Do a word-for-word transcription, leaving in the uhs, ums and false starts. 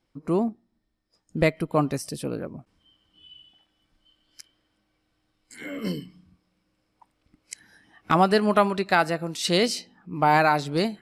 To back to কন্টেস্টে চলে যাব। আমাদের মোটামুটি কাজ এখন শেষ, বায়ার আসবে,